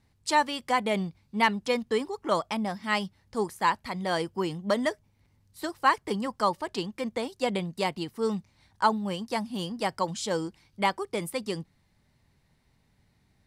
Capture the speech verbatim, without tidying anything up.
Travis Garden nằm trên tuyến quốc lộ N hai thuộc xã Thạnh Lợi, huyện Bến Lức. Xuất phát từ nhu cầu phát triển kinh tế gia đình và địa phương, ông Nguyễn Văn Hiển và cộng sự đã quyết định xây dựng